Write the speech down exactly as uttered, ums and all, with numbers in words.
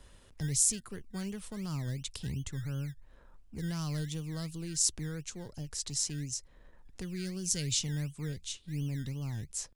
And a secret, wonderful knowledge came to her, the knowledge of lovely spiritual ecstasies, the realization of rich human delights.